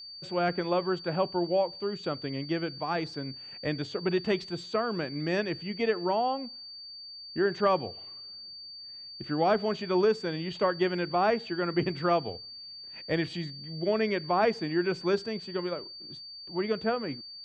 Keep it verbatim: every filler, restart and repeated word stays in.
This way I can love her is to help her walk through something and give advice. and and discern. But it takes discernment. And men, if you get it wrong, you're in trouble. If your wife wants you to listen and you start giving advice, you're going to be in trouble. And if she's wanting advice and you're just listening, she's going to be like, what are you going to tell me?